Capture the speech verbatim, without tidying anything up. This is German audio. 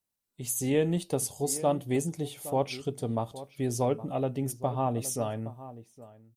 Ich sehe nicht, dass Russland wesentliche Fortschritte macht, wir sollten allerdings beharrlich sein.